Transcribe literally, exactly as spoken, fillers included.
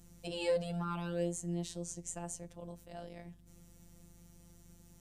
The E O D motto is initial success or total failure.